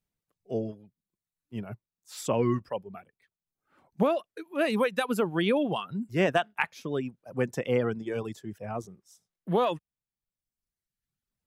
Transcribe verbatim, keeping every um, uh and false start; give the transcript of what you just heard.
all, you know, so problematic. Well, wait, wait, that was a real one? Yeah, that actually went to air in the early two thousands. Well,